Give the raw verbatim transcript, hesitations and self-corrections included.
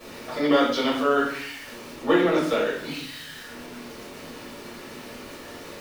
Talking about Jennifer, where do you want to start?